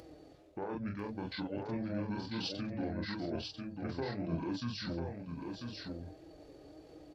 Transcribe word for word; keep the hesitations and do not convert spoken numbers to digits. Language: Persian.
بعد میگن بچه هاتون دیگه بفرستیم دانشگاه. میفرمودید عزیز جون.